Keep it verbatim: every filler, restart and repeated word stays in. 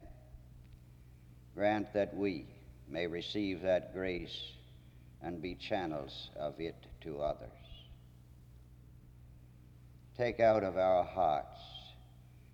grant that we may receive that grace and be channels of it to others. Take out of our hearts